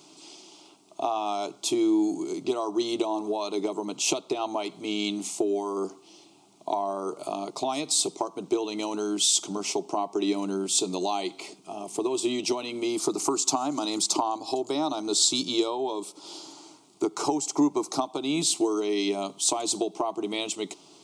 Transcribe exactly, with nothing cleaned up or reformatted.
uh, to get our read on what a government shutdown might mean for our uh, clients, apartment building owners, commercial property owners, and the like. Uh, for those of you joining me for the first time, my name is Tom Hoban. I'm the C E O of the Coast Group of Companies. We're a uh, sizable property management